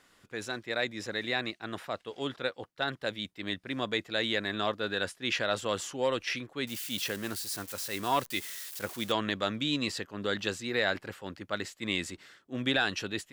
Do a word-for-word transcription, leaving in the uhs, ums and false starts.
Pesanti raid israeliani hanno fatto oltre ottanta vittime. Il primo a Beit Lahiya nel nord della striscia rasò al suolo cinque edifici, almeno sessantasei morti, tra cui donne e bambini, secondo Al Jazeera e altre fonti palestinesi. Un bilancio destinato